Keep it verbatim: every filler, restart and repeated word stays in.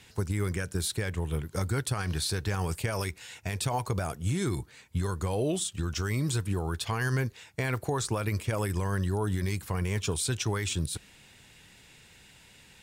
with you and get this scheduled at a good time to sit down with Kelly and talk about you, your goals, your dreams of your retirement, and of course, letting Kelly learn your unique financial situations.